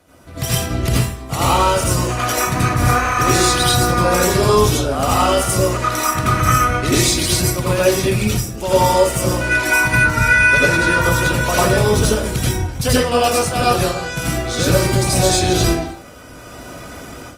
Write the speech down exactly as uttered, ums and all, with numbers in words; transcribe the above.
Jeśli wszystko będzie mi po co? Będzie dobrze, Panie Ojcze, czego lata sprawia, że w tym sensie żyć.